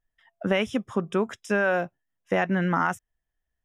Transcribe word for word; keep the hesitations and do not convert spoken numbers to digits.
welche Produkte werden in Maß